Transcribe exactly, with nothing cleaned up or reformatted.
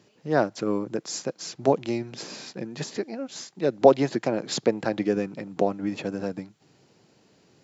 yeah, so that's that's board games and just you know yeah board games to kind of spend time together and, and bond with each other, I think.